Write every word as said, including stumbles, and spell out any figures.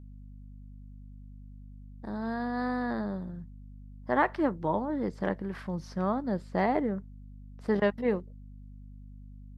Ah, será que é bom, gente? Será que ele funciona? Sério? Você já viu?